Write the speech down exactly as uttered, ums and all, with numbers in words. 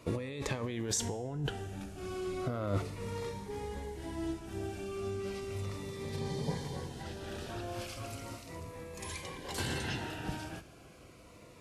Wait, have we respawned? Huh.